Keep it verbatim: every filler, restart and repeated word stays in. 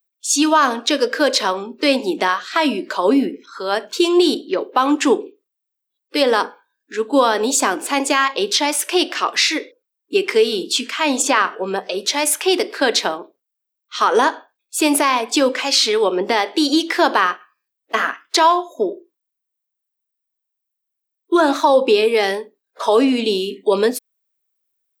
希望这个课程对你的汉语口语和听力有帮助。对了，如果你想参加 H S K 考试，也可以去看一下我们 H S K 的课程。好了，现在就开始我们的第一课吧。打招呼。问候别人，口语里我们